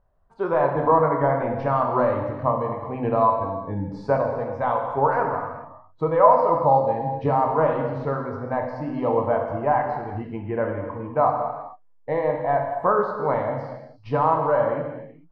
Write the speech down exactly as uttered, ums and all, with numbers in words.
After that, they brought in a guy named John Ray to come in and clean it up and, and settle things out for Enron. So they also called in John Ray to serve as the next C E O of F T X so that he can get everything cleaned up. And at first glance, John Ray